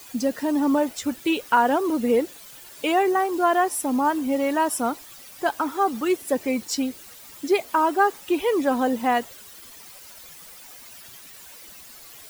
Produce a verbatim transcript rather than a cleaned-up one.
जखन हमर छुट्टी आरम्भ भेल एयरलाइन द्वारा सामान हेरयलासँ तऽ अहाँ बुझि सकैत छी जे आगाँ केहन रहल हैत।